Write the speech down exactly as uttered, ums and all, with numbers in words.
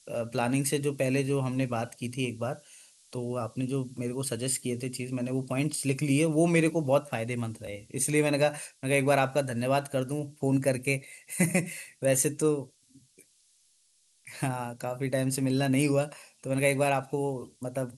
Planning से जो पहले जो हमने बात की थी एक बार, तो आपने जो मेरे को सजेस्ट किए थे चीज़, मैंने वो पॉइंट्स लिख लिए, वो मेरे को बहुत फायदेमंद रहे, इसलिए मैंने कहा मैंने कहा एक बार आपका धन्यवाद कर दूं फोन करके। वैसे तो हाँ, काफ़ी टाइम से मिलना नहीं हुआ, तो मैंने कहा एक बार आपको मतलब